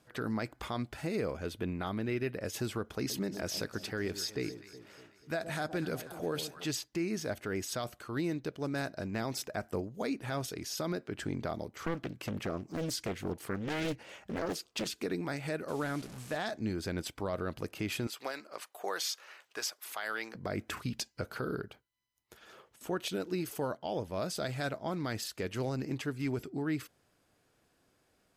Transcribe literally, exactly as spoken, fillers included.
Mike Pompeo has been nominated as his replacement as Secretary of State. That happened, of course, just days after a South Korean diplomat announced at the White House a summit between Donald Trump and Kim Jong-un scheduled for May, and I was just getting my head around that news and its broader implications when, of course, this firing by tweet occurred. Fortunately for all of us, I had on my schedule an interview with Uri